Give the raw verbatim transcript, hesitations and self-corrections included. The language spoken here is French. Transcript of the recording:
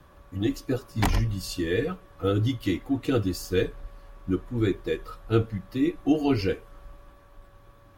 Une expertise judiciaire a indiqué qu'aucun décès ne pouvait être imputé au rejet.